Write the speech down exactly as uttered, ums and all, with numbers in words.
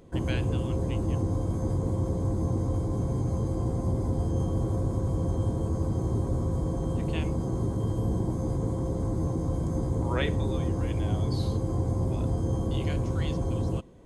Pretty bad hill underneath you. You can. Right below you right now is what? You got trees at those levels.